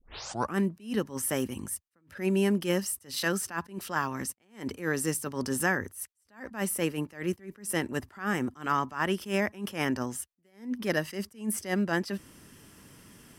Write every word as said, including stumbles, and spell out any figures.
For unbeatable savings, from premium gifts to show-stopping flowers and irresistible desserts, start by saving thirty-three percent with Prime on all body care and candles. Then get a fifteen-stem bunch of